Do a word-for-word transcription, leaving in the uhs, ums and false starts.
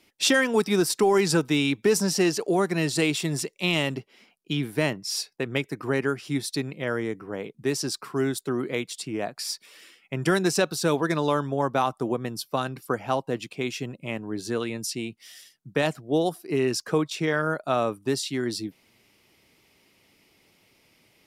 sharing with you the stories of the businesses, organizations, and events that make the greater Houston area great. This is Cruise Through H T X. And during this episode, we're going to learn more about the Women's Fund for Health Education and Resiliency. Beth Wolf is co-chair of this year's event.